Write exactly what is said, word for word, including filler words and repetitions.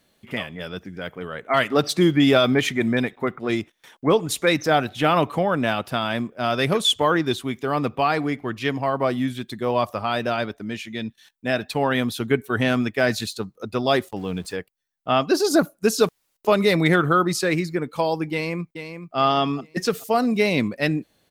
You can. Yeah, that's exactly right. All right, let's do the uh, Michigan Minute quickly. Wilton Spate's out. It's John O'Korn now time. Uh, they host Sparty this week. They're on the bye week where Jim Harbaugh used it to go off the high dive at the Michigan Natatorium. So good for him. The guy's just a, a delightful lunatic. Um, this is a this is a fun game. We heard Herbie say he's going to call the game. Game. Um, it's a fun game, and